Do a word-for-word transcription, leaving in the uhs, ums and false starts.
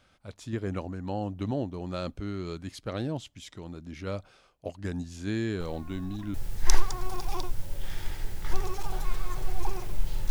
attire énormément de monde. On a un peu d'expérience puisqu'on a déjà organisé en deux mille...